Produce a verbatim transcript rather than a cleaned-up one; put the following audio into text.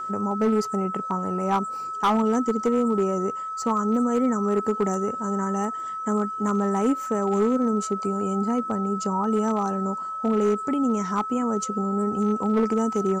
Mobile use பண்ணிட்டு இருப்பாங்க இல்லையா, அவங்களெலாம் திருத்தவே முடியாது. ஸோ அந்த மாதிரி நம்ம இருக்கக்கூடாது. அதனால் நம்ம நம்ம லைஃப்பை ஒரு ஒரு நிமிஷத்தையும் என்ஜாய் பண்ணி ஜாலியாக வாழணும். உங்களை எப்படி நீங்கள் ஹாப்பியாக வச்சுக்கணும்னு நீ உங்களுக்கு தான் தெரியும்.